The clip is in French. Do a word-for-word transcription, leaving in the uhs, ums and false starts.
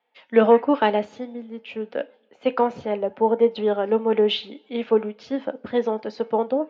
Le recours à la similitude séquentielle pour déduire l'homologie évolutive présente cependant